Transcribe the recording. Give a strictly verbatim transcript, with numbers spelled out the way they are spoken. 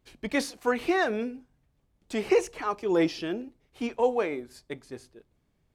Because for him, to his calculation, he always existed.